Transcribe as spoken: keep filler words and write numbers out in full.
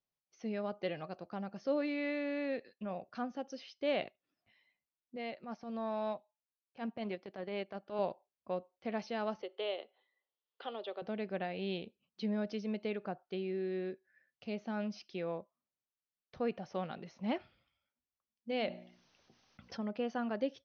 吸い終わってるのかとか、なんかそういうのを観察して、で、ま、そのキャンペーンで売ってたデータと、こう照らし合わせて、彼女がどれぐらい寿命を縮めているかっていう計算式を解いたそうなんですね。で、その計算ができ